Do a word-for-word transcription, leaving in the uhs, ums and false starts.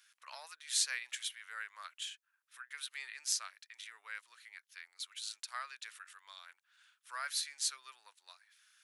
but all that you say interests me very much, for it gives me an insight into your way of looking at things which is entirely different from mine, for I've seen so little of life.